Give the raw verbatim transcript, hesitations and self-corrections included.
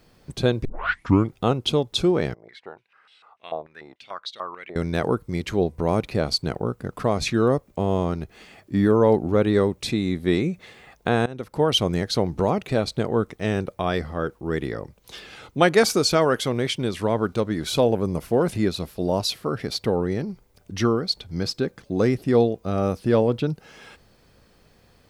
ten p.m. until two a.m. Eastern on the Talkstar Radio Network, Mutual Broadcast Network, across Europe on Euro Radio T V, and of course on the X Zone Broadcast Network and iHeartRadio. My guest this hour, X Zone Nation, is Robert W. Sullivan the fourth. He is a philosopher, historian, jurist, mystic, lay theo- uh, theologian,